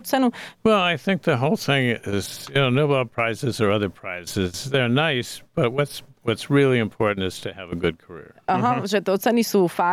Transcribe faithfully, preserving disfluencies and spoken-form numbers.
cenu? Well, I think the whole thing is, you know, Nobel Prizes or other prizes, they're nice, but what's what's really important is to have a good career. Aha, mm-hmm. Že to ceny sú fajn.